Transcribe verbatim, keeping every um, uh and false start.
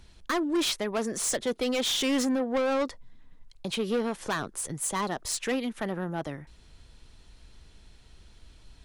I wish there wasn't such a thing as shoes in the world." And she gave a flounce and sat up straight in front of her mother.